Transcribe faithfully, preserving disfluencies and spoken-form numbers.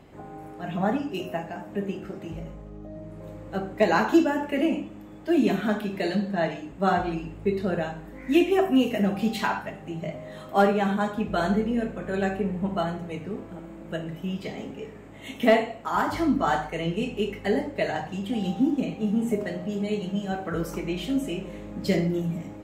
और हमारी एकता का प्रतीक होती है। अब कला की बात करें तो यहाँ की कलमकारी, वागली, पिठोरा ये भी अपनी एक अनोखी छाप रखती है और यहाँ की बांधनी और पटोला के मुंह बांध में तो आप बंध ही जाएंगे। खैर, आज हम बात करेंगे एक अलग कला की जो यहीं है, यहीं से पनपी है, यहीं और पड़ोस के देशों से जन्मी है।